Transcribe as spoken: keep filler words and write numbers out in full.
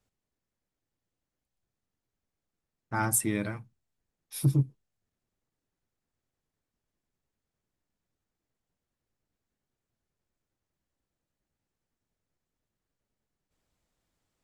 Ah, sí era.